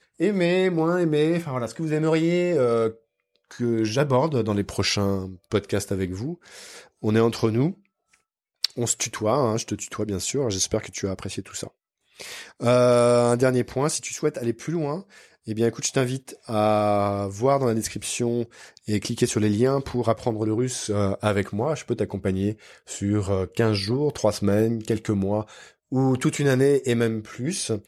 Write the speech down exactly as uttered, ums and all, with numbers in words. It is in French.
Aimer, moins aimer, enfin voilà, ce que vous aimeriez euh, que j'aborde dans les prochains podcasts avec vous. On est entre nous, on se tutoie, hein, je te tutoie bien sûr, j'espère que tu as apprécié tout ça. Euh, un dernier point, si tu souhaites aller plus loin, eh bien écoute, je t'invite à voir dans la description et cliquer sur les liens pour apprendre le russe euh, avec moi. Je peux t'accompagner sur euh, quinze jours, trois semaines, quelques mois ou toute une année et même plus.